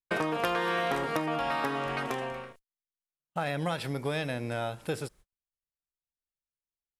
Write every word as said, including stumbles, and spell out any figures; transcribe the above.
Hi, I'm Roger McGuinn, and uh, this is